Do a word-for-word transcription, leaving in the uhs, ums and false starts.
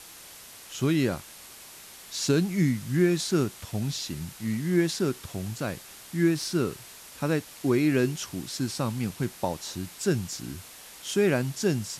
所以啊，神与约瑟同行，与约瑟同在。约瑟他在为人处事上面会保持正直，虽然正直，